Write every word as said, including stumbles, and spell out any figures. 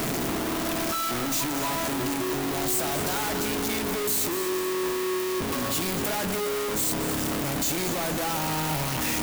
Hoje eu acordei com a saudade de você. Pedi pra Deus pra te guardar.